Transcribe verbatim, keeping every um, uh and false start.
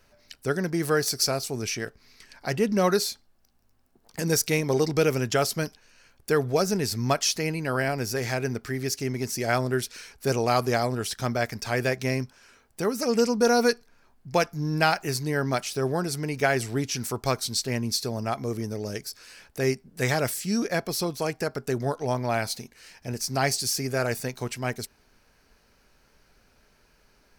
They're going to be very successful this year. I did notice in this game a little bit of an adjustment. There wasn't as much standing around as they had in the previous game against the Islanders that allowed the Islanders to come back and tie that game. There was a little bit of it, but not as near much. There weren't as many guys reaching for pucks and standing still and not moving their legs. They they had a few episodes like that, but they weren't long lasting. And it's nice to see that. I think Coach Mike is